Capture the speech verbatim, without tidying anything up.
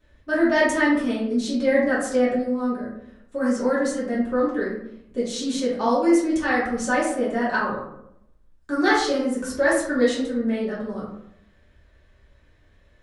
But her bedtime came, and she dared not stay up any longer, for his orders had been peremptory that she should always retire precisely at that hour, unless she had his express permission to remain up long.